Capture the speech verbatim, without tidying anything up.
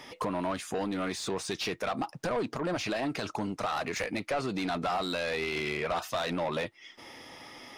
ecco, non ho i fondi, non ho risorse, eccetera. Ma però il problema ce l'hai anche al contrario, cioè nel caso di Nadal e Rafa e Nole,